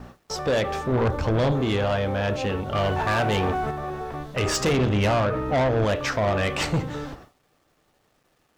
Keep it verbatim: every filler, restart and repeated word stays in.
Aspect for Columbia, I imagine, of having a state-of-the-art all-electronic